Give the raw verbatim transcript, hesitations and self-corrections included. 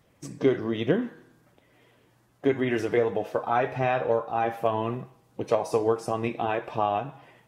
Goodreader. Goodreader is available for iPad or iPhone, which also works on the iPod.